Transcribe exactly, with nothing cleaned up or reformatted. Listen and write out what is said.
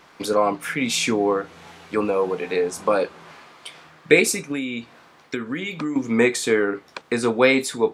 at all, I'm pretty sure you'll know what it is. But basically, the Regroove Mixer is a way to